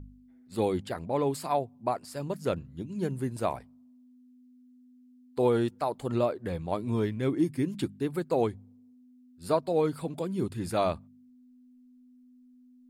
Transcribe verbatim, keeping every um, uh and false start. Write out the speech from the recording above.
Rồi chẳng bao lâu sau, bạn sẽ mất dần những nhân viên giỏi. Tôi tạo thuận lợi để mọi người nêu ý kiến trực tiếp với tôi. Do tôi không có nhiều thì giờ.